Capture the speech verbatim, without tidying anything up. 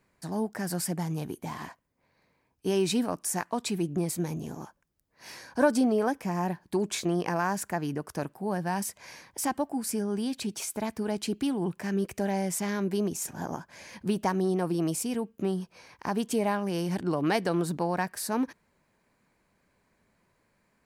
Slovka zo seba nevydá. Jej život sa očividne zmenil. Rodinný lekár, tučný a láskavý doktor Cuevas, sa pokúsil liečiť stratu reči pilulkami, ktoré sám vymyslel, vitamínovými sirupmi a vytieral jej hrdlo medom s bóraxom,